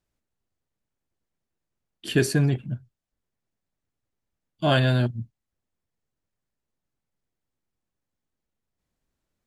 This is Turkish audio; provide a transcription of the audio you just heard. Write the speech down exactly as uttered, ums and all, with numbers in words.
Kesinlikle. Aynen öyle.